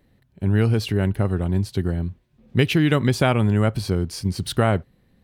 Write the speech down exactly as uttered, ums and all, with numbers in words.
and Real History Uncovered on Instagram. Make sure you don't miss out on the new episodes and subscribe.